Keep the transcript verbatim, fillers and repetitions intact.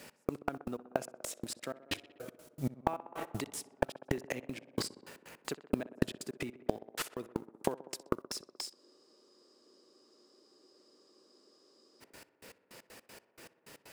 Sometimes in the West that seems strange, but God dispatched his angels to bring messages to people for, the, for his purposes.